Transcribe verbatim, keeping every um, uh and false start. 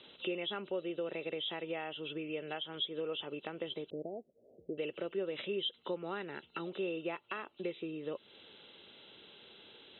Quienes han podido regresar ya a sus viviendas han sido los habitantes de Toraz y del propio Begís, como Ana, aunque ella ha decidido